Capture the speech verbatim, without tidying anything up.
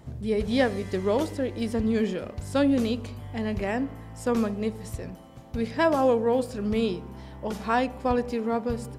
The idea with the roaster is unusual, so unique and again, so magnificent. We have our roaster made of high quality robust